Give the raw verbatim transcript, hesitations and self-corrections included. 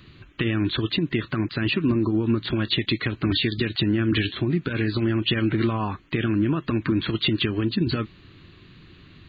Tayang Sochin Tang Zanshur Nanga Woman Songa Chetikar Tang Shirjar Yamjir Soli Barizon Yang Jam Degla, Terang Nima Tang Pun Sochin Wenjin Zag.